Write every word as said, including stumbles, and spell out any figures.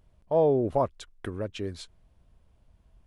Oh, what grudges!